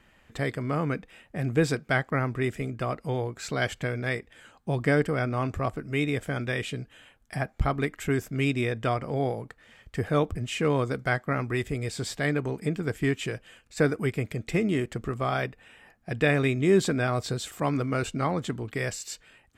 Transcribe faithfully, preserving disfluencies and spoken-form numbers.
Take a moment and visit backgroundbriefing.org slash donate or go to our nonprofit media foundation at public truth media dot org to help ensure that Background Briefing is sustainable into the future so that we can continue to provide a daily news analysis from the most knowledgeable guests